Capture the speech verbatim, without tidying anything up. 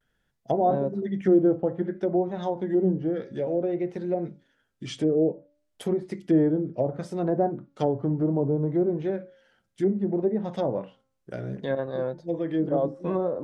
Ama Evet. arkasındaki köyde fakirlikte boğuşan halkı görünce ya oraya getirilen işte o turistik değerin arkasına neden kalkındırmadığını görünce diyorum ki burada bir hata var. Yani Yani çok evet. fazla Ya gezmemiz aslında